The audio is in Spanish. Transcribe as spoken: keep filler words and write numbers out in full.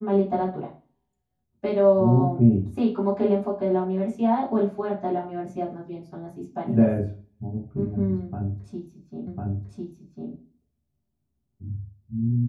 literatura. Ok, Pero sí, como que el enfoque de la universidad o el fuerte de la universidad más bien son las era hispánicas. eso. Ok, las Ujú, hispánicas. Sí, sí, sí. Sí, sí, sí.